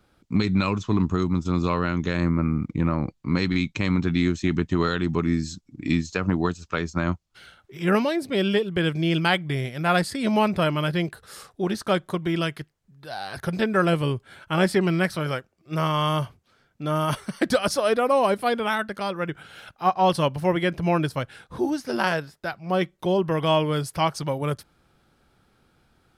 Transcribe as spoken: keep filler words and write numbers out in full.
made noticeable improvements in his all-round game, and you know, maybe came into the U F C a bit too early, but he's he's definitely worth his place now. He reminds me a little bit of Neil Magny in that I see him one time and I think, oh, this guy could be like a uh, contender level, and I see him in the next one, he's like, nah, nah. So I don't know. I find it hard to call it ready. Uh, also, before we get into more on this fight, who is the lad that Mike Goldberg always talks about when it's